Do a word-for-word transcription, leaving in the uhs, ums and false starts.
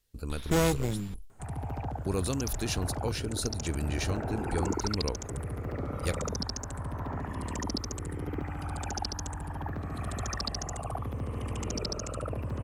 centymetrów wzrostu. Urodzony w tysiąc osiemset dziewięćdziesiątym piątym roku. Jak